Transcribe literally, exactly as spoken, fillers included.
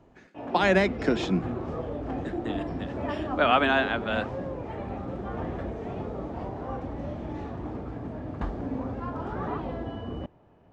Buy an egg cushion. Well, I mean, I don't have a...